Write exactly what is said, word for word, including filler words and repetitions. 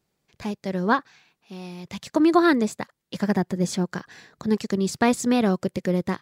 タイトルは、えー、炊き込みご飯でした。いかがだったでしょうか。この曲にスパイスメールを送ってくれた